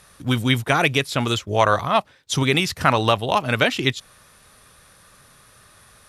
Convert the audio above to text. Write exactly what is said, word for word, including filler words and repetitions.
We've we've got to get some of this water off so we can at least kind of level off. And eventually it's